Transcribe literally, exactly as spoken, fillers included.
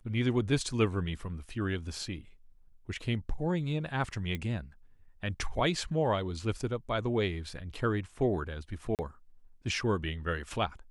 But neither would this deliver me from the fury of the sea, which came pouring in after me again, and twice more I was lifted up by the waves and carried forward as before, the shore being very flat.